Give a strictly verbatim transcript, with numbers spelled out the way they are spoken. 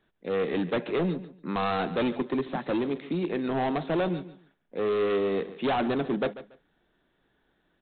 الباك اند، مع ده اللي كنت لسه هكلمك فيه، ان هو مثلا في عندنا في الباك